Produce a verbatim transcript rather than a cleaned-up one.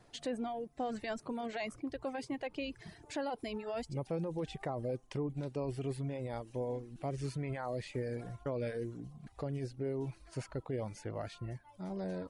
mężczyzną po związku małżeńskim, tylko właśnie takiej przelotnej miłości. Na pewno było ciekawe, trudne do zrozumienia, bo bardzo zmieniała się rola. Koniec był zaskakujący właśnie, ale